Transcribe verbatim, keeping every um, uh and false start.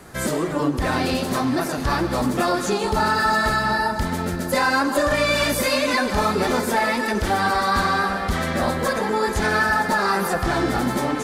ศูนย์รวมใจธรรมสถานกล่อมเราชีวาจามจุรีสีน้ำทองอย่าลดแสงจันทราดอกพุทธบูชาบานสะพรั่งลำโพง